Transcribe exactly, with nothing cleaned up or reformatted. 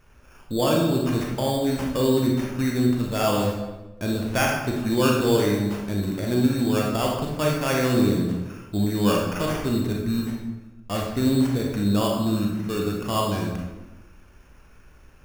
one which has always owed its freedom to valor, and the fact that you are Dorians and the enemy who are about to fight Ionians, whom you are accustomed to beat, are things that do not need further comment.